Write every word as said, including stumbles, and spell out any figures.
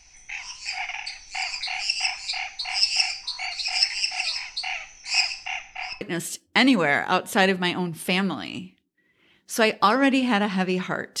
Witnessed anywhere outside of my own family. So I already had a heavy heart.